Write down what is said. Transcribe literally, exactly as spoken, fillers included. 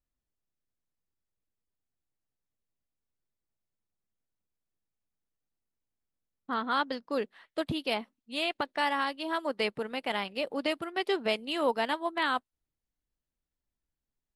हाँ हाँ बिल्कुल। तो ठीक है, ये पक्का रहा कि हम उदयपुर में कराएंगे। उदयपुर में जो वेन्यू होगा ना, वो मैं आप